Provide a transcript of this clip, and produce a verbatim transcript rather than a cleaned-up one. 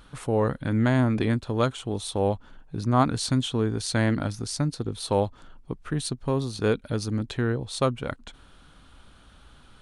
For in man, the intellectual soul is not essentially the same as the sensitive soul, but presupposes it as a material subject.